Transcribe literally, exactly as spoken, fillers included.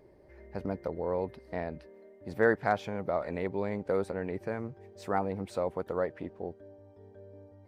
has meant the world, and he's very passionate about enabling those underneath him, surrounding himself with the right people.